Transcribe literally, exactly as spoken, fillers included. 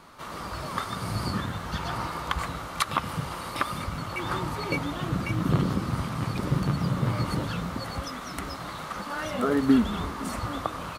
Very big.